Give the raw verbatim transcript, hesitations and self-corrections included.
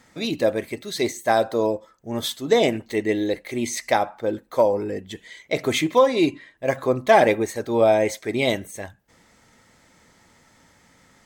vita, perché tu sei stato uno studente del Chris Cappell College. Ecco, ci puoi raccontare questa tua esperienza?